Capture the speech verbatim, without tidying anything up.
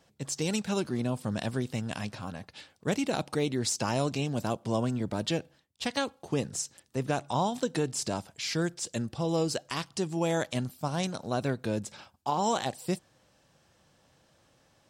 It's Danny Pellegrino from Everything Iconic. Ready to upgrade your style game without blowing your budget? Check out Quince. They've got all the good stuff, shirts and polos, activewear, and fine leather goods, all at fifty